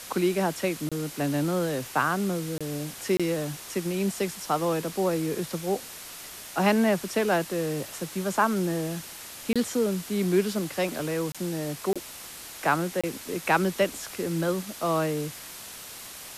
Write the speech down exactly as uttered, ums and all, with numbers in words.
kollega har talt med blandt andet øh, faren med, øh, til, øh, til den ene seksogtredive-årige, der bor i Østerbro. Og han øh, fortæller, at øh, altså, de var sammen øh, hele tiden. De mødtes omkring at lave sådan øh, god gammeldag, øh, gammel dansk mad. Og, øh,